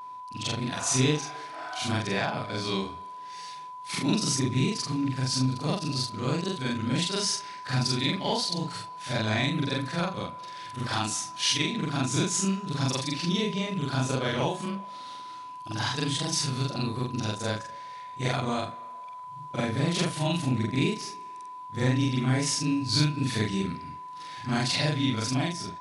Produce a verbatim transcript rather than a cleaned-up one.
Und ich habe ihm erzählt, ich meinte, ja, also für uns ist Gebet Kommunikation mit Gott und das bedeutet, wenn du möchtest, kannst du dem Ausdruck verleihen mit deinem Körper. Du kannst stehen, du kannst sitzen, du kannst auf die Knie gehen, du kannst dabei laufen. Und da hat er mich ganz verwirrt angeguckt und hat gesagt, ja, aber bei welcher Form von Gebet werden dir die meisten Sünden vergeben? Ich meinte, Herr, wie, was meinst du?